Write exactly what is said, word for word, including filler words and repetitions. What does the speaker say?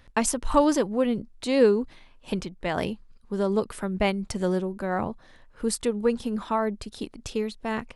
I suppose it wouldn't do, hinted Billy, with a look from Ben to the little girl, who stood winking hard to keep the tears back.